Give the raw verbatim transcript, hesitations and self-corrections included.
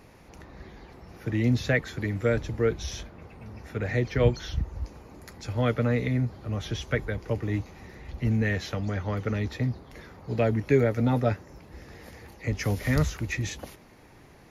for the insects, for the invertebrates, for the hedgehogs to hibernate in, and I suspect they're probably in there somewhere hibernating. Although we do have another hedgehog house which is